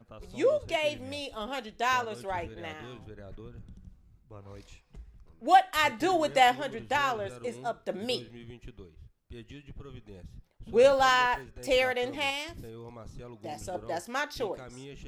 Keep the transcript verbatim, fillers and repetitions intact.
You gave me a hundred dollars right now. Boa noite. What I do with that hundred dollars is up to me. Will I tear it in half? That's up. That's my choice.